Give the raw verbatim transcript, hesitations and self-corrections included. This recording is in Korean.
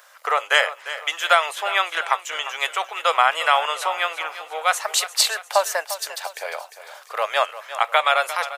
그런데 민주당 송영길, 박주민 중에 조금 더 많이 나오는 송영길 후보가 삼십칠 퍼센트쯤 잡혀요. 그러면 아까 말한 사십